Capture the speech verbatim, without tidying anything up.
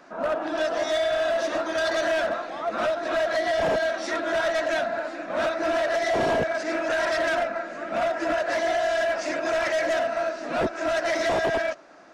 Takdim edeyim, şimdi edelim. Takdim edeyim, şimdi edelim. Takdim edeyim, şimdi edelim. Takdim edeyim, şimdi edelim. Takdim edeyim.